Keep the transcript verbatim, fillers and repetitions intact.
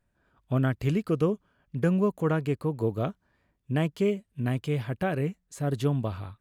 ᱚᱱᱟ ᱴᱷᱤᱞᱤ ᱠᱚᱫᱚ ᱰᱟᱺᱜᱩᱣᱟᱹ ᱠᱚᱲᱟ ᱜᱮᱠᱚ ᱜᱚᱜᱟ ᱾ ᱱᱟᱭᱠᱮ ᱱᱟᱭᱠᱮ ᱦᱟᱴᱟᱜ ᱨᱮ ᱥᱟᱨᱡᱚᱢ ᱵᱟᱦᱟ